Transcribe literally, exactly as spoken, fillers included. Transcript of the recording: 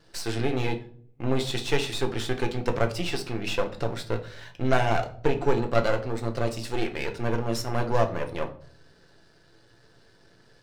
К сожалению, мы сейчас чаще всего пришли к каким-то практическим вещам, потому что на прикольный подарок нужно тратить время, и это, наверное, самое главное в нем.